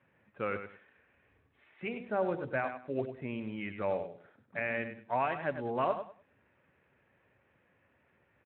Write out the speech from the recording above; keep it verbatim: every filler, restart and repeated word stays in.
So since I was about fourteen years old, and I had loved